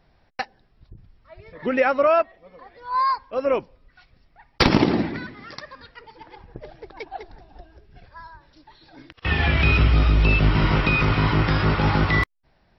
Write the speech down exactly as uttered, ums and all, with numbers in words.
قول لي اضرب اضرب.